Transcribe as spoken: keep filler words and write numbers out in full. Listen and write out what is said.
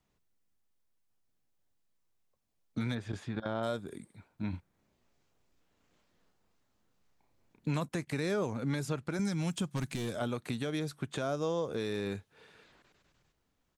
Necesidad. mm, No te creo, me sorprende mucho porque a lo que yo había escuchado, eh,